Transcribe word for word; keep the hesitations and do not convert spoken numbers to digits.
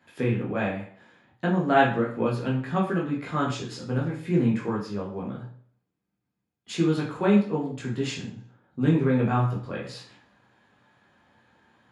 faded away, Emma Ladbruk was uncomfortably conscious of another feeling towards the old woman. She was a quaint old tradition lingering about the place.